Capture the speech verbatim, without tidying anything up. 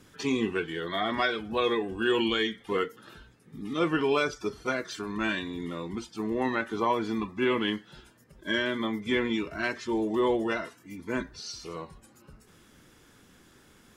video. Now, I might have loaded it real late, but nevertheless, the facts remain. You know, Mister Warmack is always in the building, and I'm giving you actual real rap events. So.